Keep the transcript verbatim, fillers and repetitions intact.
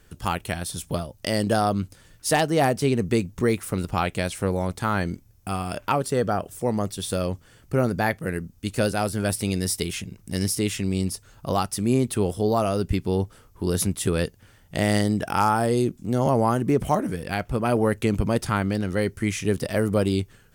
the podcast as well. And um, sadly, I had taken a big break from the podcast for a long time. Uh, I would say about four months or so, put it on the back burner because I was investing in this station. And this station means a lot to me and to a whole lot of other people who listen to it. And I, you know, I wanted to be a part of it. I put my work in, put my time in. I'm very appreciative to everybody